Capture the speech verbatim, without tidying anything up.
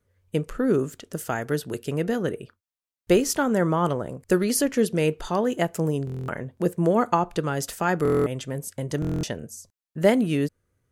improved the fiber's wicking ability. Based on their modeling, the researchers made polyethylene yarn with more optimized fiber arrangements and dimensions, then used